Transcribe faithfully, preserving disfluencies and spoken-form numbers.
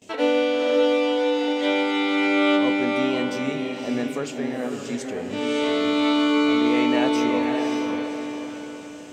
Open D and G, and then first finger on the G string. On the A natural.